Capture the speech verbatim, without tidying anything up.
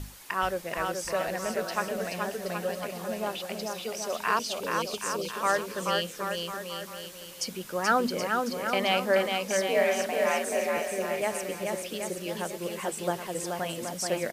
out of it. I was so, and I remember talking to my husband and going like, oh my gosh, I just feel so astral. It's so hard for me, for me, to be grounded. And I heard, and I heard, spirit, spirit, spirit, yes, because a piece of you has has left this plane, so you're